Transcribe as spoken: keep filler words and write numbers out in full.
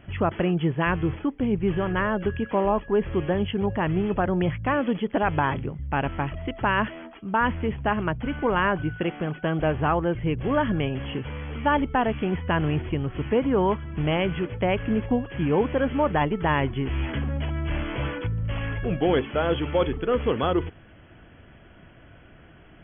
O aprendizado supervisionado que coloca o estudante no caminho para o mercado de trabalho. Para participar, basta estar matriculado e frequentando as aulas regularmente. Vale para quem está no ensino superior, médio, técnico e outras modalidades. Um bom estágio pode transformar o